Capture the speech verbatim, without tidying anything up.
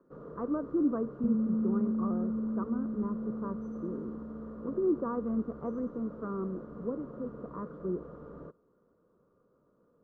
I'd love to invite you to join our Summer Masterclass series. We're going to dive into everything from what it takes to actually